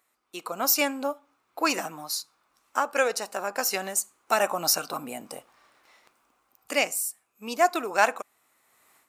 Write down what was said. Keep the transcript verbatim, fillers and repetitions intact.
Y conociendo, cuidamos. Aprovecha estas vacaciones para conocer tu ambiente. tres. Mira tu lugar con